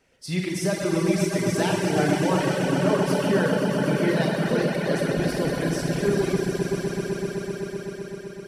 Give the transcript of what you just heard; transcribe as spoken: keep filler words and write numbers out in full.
So you can set the release exactly how you want it, and you know it's secure. You hear that click as the pistol is securely